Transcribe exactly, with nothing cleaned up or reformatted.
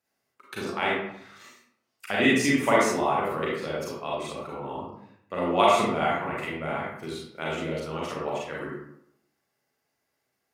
'Cause I I didn't see the fights live, right, 'cause I had some other stuff going on, but I watched them back when I came back 'cause as you guys know, I try to watch every